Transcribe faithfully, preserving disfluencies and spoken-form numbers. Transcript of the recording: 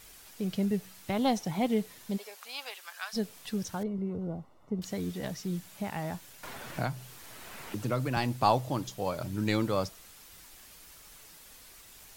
det er en kæmpe ballast at have det, men det kan blive, at man også turde træde ind i livet og deltage i det og sige, her er jeg. Ja, det er nok min egen baggrund, tror jeg. Nu nævnte du også